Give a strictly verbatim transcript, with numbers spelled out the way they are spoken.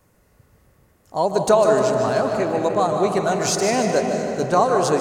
All the daughters of Maya. Okay, well, Laban, we can understand that the daughters of